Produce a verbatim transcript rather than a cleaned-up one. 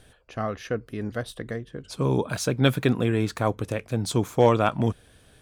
child should be investigated. So a significantly raised calprotectin. So for that most